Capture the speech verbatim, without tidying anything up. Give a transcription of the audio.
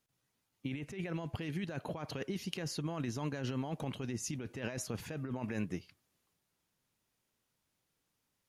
Il était également prévu d'accroître efficacement les engagements contre des cibles terrestres faiblement blindées.